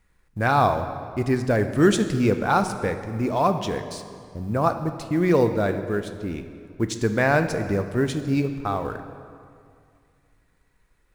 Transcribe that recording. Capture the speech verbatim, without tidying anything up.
Now, it is diversity of aspect in the objects, and not material diversity, which demands a diversity of power.